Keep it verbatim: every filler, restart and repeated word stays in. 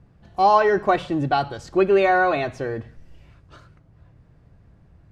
All your questions about the squiggly arrow answered.